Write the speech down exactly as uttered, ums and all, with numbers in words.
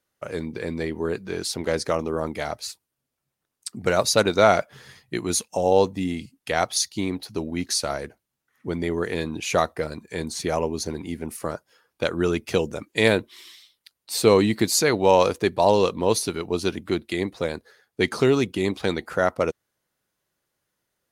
and and they were the, some guys got on the wrong gaps. But outside of that, it was all the gap scheme to the weak side when they were in shotgun and Seattle was in an even front that really killed them. And so you could say, well, if they bottled up most of it, was it a good game plan? They clearly game planned the crap out of